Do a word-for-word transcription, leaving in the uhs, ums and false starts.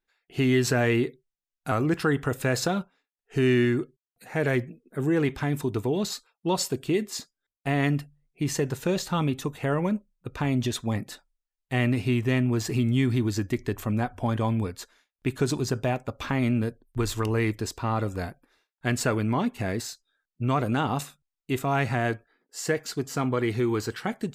He is a, a literary professor who had a, a really painful divorce, lost the kids, and he said the first time he took heroin, the pain just went. And he then was, he knew he was addicted from that point onwards because it was about the pain that was relieved as part of that. And so in my case, not enough. If I had sex with somebody who was attracted